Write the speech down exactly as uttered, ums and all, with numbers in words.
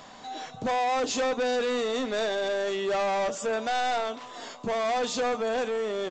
پاشو بریم ای یاسمن، پاشو بریم.